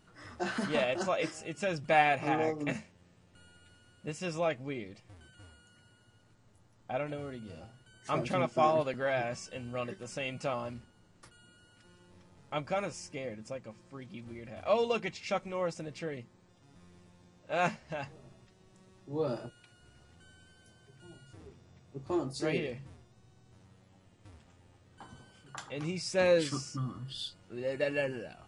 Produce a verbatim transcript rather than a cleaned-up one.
Yeah, it's like it's it says bad hack. This is like weird. I don't know where to go. I'm trying to follow the grass and run at the same time. I'm kind of scared. It's like a freaky weird hack. Oh look, it's Chuck Norris in a tree. What? I can't see. Right here. And he says, la, la, la, la.